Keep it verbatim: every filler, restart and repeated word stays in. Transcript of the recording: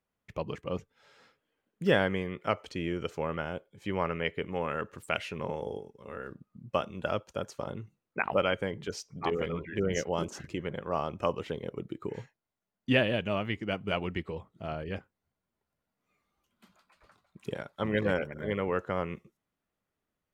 publish both. Yeah, I mean, up to you, the format. If you want to make it more professional or buttoned up, that's fine. No, but I think just doing doing it once and keeping it raw and publishing it would be cool. Yeah, yeah, no, I mean that that would be cool. Uh, yeah, yeah. I'm gonna I'm gonna work on